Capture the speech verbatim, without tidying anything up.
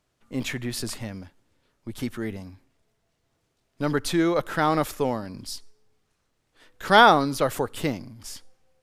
introduces him. We keep reading. Number two, a crown of thorns. Crowns are for kings.